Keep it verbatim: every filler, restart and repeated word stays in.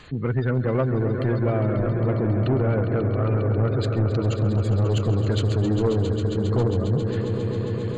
Precisamente hablando de lo que es la, la coyuntura, la verdad es que estamos conmocionados con lo que ha sucedido en Córdoba, ¿no?